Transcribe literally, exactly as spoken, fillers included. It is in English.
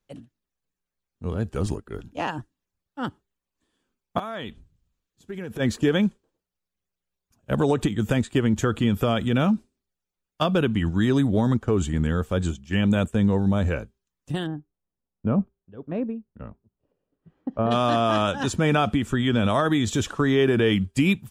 Well, that does look good. Yeah. Huh. All right. Speaking of Thanksgiving, ever looked at your Thanksgiving turkey and thought, you know, I bet it'd be really warm and cozy in there if I just jammed that thing over my head? No? Nope. Maybe. No. Uh, this may not be for you then. Arby's just created a deep